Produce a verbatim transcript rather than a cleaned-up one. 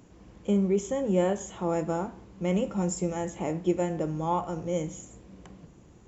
in recent years however many consumers have given the mall a miss